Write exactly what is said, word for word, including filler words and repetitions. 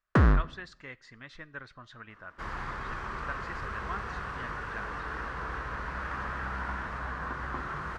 Causes que eximeixen de responsabilitat. Circumstàncies atenuants i agreujants.